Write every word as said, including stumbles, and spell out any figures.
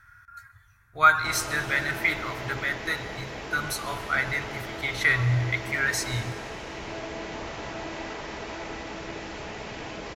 What is the benefit of the method in terms of identification accuracy?